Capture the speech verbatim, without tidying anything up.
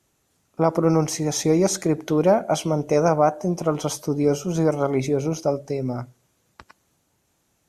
La pronunciació i escriptura es manté a debat entre els estudiosos i religiosos del tema.